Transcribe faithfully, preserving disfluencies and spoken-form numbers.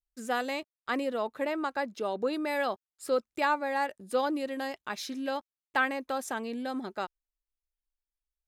जालें आनी रोखडें म्हाका जॉबूय मेळ्ळो सो त्या वेळार जो निर्णय आशिल्लो ताणें तो सांगिल्लो म्हाका